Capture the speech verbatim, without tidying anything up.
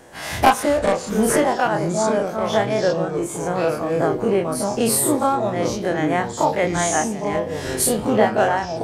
Parce que vous êtes d'accord avec moi, on ne prend jamais de bonnes décisions dans le coup d'émotion. Et souvent, on agit de manière complètement irrationnelle. Sur le coup de la colère,